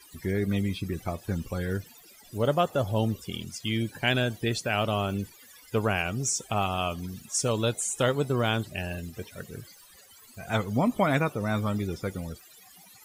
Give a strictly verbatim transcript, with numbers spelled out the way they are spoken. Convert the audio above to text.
good. Maybe he should be a top ten player. What about the home teams? You kind of dished out on the Rams. Um, so let's start with the Rams and the Chargers. At one point, I thought the Rams might be the second worst